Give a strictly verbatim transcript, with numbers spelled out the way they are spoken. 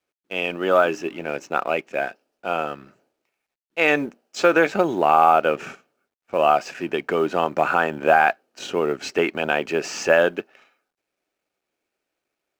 and realize that, you know, it's not like that. Um, and so there's a lot of philosophy that goes on behind that sort of statement I just said.